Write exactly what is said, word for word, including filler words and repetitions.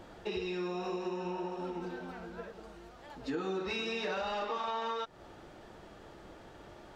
যদি আমার